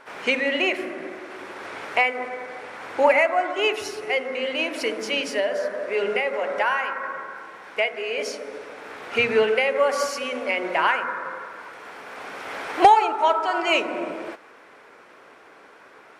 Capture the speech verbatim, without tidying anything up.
he will live. And whoever lives and believes in Jesus will never die. That is, he will never sin and die. More importantly,